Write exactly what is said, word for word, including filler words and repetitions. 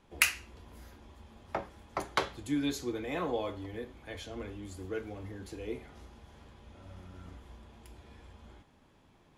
To do this with an analog unit, actually I'm going to use the red one here today.